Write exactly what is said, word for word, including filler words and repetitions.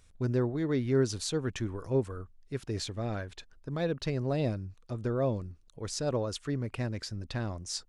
When their weary years of servitude were over, if they survived, they might obtain land of their own or settle as free mechanics in the towns.